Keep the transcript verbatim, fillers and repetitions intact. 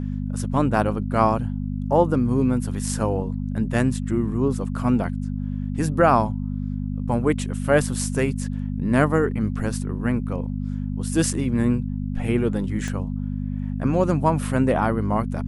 as upon that of a god, all the movements of his soul, and thence drew rules of conduct. His brow, upon which affairs of state never impressed a wrinkle, was this evening paler than usual, and more than one friendly eye remarked that